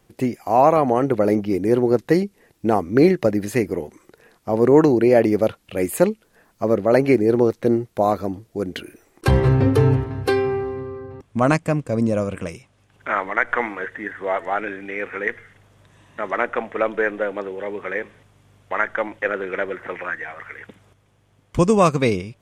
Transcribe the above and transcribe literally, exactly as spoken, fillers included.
ஆறாம் ஆண்டு வழங்கிய நேர்முகத்தை நாம் மீள் பதிவு செய்கிறோம். அவரோடு உரையாடியவர் ரைசல். அவர் வழங்கிய நேர்முகத்தின் பாகம் ஒன்று. வணக்கம் கவிஞர் அவர்களே. வணக்கம் எஸ்டிஎஸ் வானொலி நேயர்களே. வணக்கம் புலம்பெயர்ந்த எமது உறவுகளே. வணக்கம் எனது இடவல் செல்ராஜா அவர்களே. பொதுவாகவே